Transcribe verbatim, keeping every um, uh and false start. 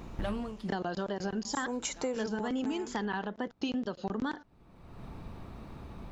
D'aleshores ençà, l'esdeveniment s'anà repetint de forma